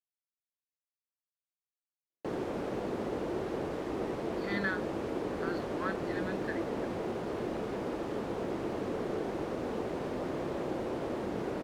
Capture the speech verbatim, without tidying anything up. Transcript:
Hannah has one elementary